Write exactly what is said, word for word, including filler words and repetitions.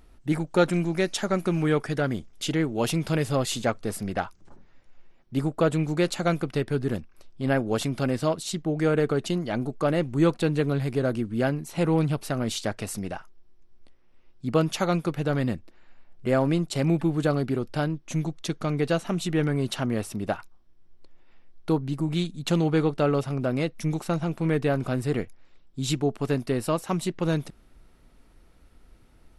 미국과 중국의 차관급 무역 회담이 칠일 워싱턴에서 시작됐습니다. 미국과 중국의 차관급 대표들은 이날 워싱턴에서 십오 개월에 걸친 양국 간의 무역 전쟁을 해결하기 위한 새로운 협상을 시작했습니다. 이번 차관급 회담에는 랴오민 재무부부장을 비롯한 중국 측 관계자 삼십여 명이 참여했습니다. 또 미국이 이천오백억 달러 상당의 중국산 상품에 대한 관세를 이십오 퍼센트에서 삼십 퍼센트